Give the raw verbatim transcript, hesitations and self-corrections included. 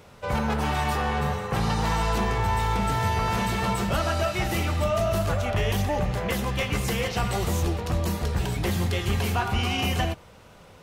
Ama teu vizinho covarde mesmo, mesmo que ele seja moço, mesmo que ele viva a vida